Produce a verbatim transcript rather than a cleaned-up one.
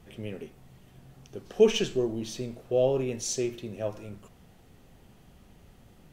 community. The pushes where we've seen quality and safety and health increase.